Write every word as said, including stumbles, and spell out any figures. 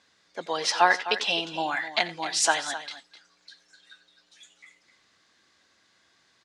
The boy's heart became more and more silent.